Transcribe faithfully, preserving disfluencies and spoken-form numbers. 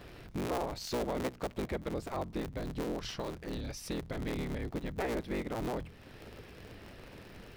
Na, szóval mit kaptunk ebben az update-ben gyorsan, és szépen végigmegyünk. Ugye bejött végre a nagy